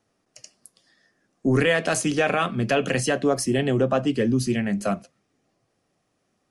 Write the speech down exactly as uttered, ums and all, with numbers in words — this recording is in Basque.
Urrea eta zilarra metal preziatuak ziren Europatik heldu zirenentzat.